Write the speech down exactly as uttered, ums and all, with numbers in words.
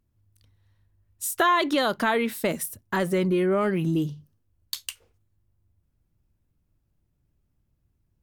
star girl carry first as dem dey run relay.